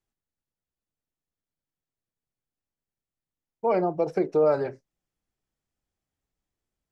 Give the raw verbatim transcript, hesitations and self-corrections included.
Bueno, perfecto, dale.